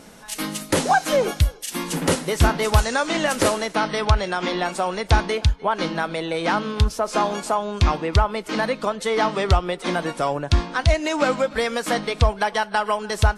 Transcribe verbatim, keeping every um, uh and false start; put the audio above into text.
What's it? This are the one in a million sound, it are the one in a million sound, it are the one in a million so sound sound. And we ram it in the country and we ram it in the town. And anywhere we play, me said the crowd that gather round this.